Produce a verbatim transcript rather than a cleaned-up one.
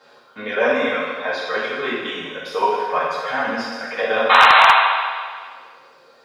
Millennium has virtually been absorbed by its parents Takeda.